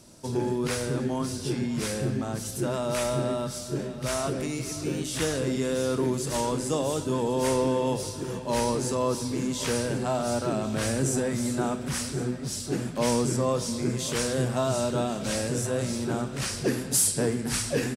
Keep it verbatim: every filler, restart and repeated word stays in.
منشی مکتب بقیع میشه یه روز آزاد و آزاد میشه حرم زینب، آزاد میشه حرم زینب.